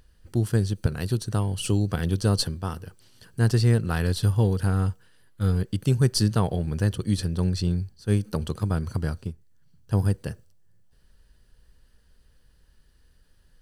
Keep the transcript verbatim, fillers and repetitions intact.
部分是本来就知道书，本来就知道成霸的。那这些来了之后，他呃一定会知道、哦、我们在做育成中心，所以动作看不看不要紧，他们会等。